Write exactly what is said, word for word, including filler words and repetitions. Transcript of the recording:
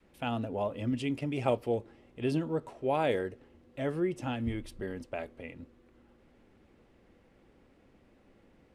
found that while imaging can be helpful, it isn't required every time you experience back pain.